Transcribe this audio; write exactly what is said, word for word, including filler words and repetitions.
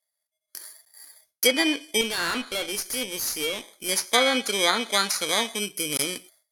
Tenen una àmplia distribució i es poden trobar en qualsevol continent.